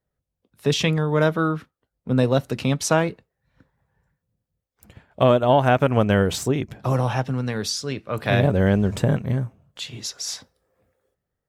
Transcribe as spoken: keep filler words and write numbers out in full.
fishing or whatever when they left the campsite? Oh, it all happened when they were asleep. Oh, it all happened when they were asleep. Okay. Yeah, they're in their tent, yeah. Jesus.